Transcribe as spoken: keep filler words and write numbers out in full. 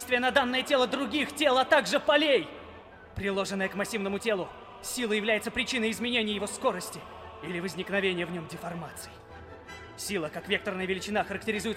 на данное тело других тел, а также полей. Приложенная к массивному телу, сила является причиной изменения его скорости или возникновения в нем деформаций. Сила, как векторная величина, характеризуется